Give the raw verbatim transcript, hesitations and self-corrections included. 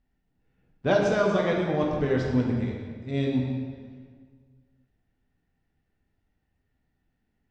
That sounds like I didn't want the Bears to win the game. And